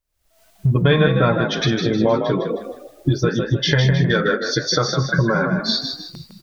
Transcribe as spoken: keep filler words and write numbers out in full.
The main advantage to using modulo is that you can chain together successive commands.